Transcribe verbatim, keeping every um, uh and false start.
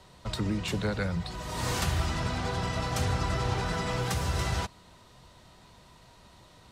To reach a dead end.